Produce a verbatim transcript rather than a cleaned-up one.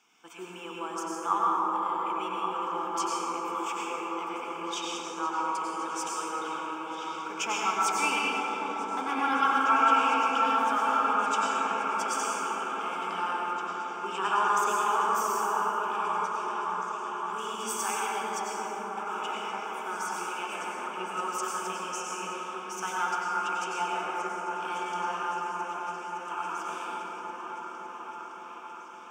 With who Mia was in the novel, and it made me really want to infiltrate everything that she did in the novel to the real story that I'm portraying on the screen. And then when I met with R J, we kind of fell in love with each other artistically, and uh, we had all the same notes, and we decided that it was a project for us to do together. We both simultaneously signed on to the project together, and uh,